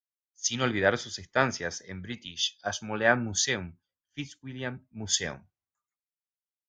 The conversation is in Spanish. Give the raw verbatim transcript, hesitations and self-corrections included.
sin olvidar sus estancias en British Ashmolean Museum, Fitzwilliam Museum.